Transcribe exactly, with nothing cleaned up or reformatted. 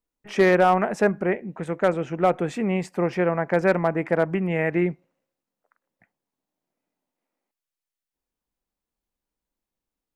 c'era una, sempre in questo caso sul lato sinistro, c'era una caserma dei carabinieri.